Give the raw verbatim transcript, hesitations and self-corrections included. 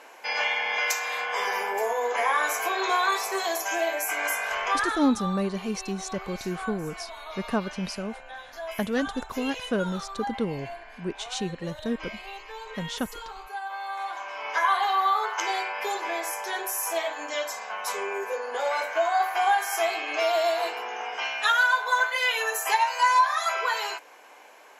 Mister Thornton made a hasty step or two forwards, recovered himself, and went with quiet firmness to the door, which she had left open, and shut it.